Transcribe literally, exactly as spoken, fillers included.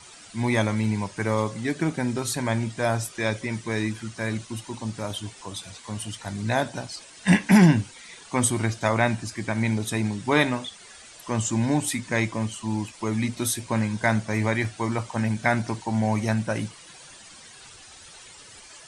muy a lo mínimo, pero yo creo que en dos semanitas te da tiempo de disfrutar el Cusco con todas sus cosas, con sus caminatas, con sus restaurantes que también los hay muy buenos, con su música y con sus pueblitos con encanto. Hay varios pueblos con encanto como Ollantay.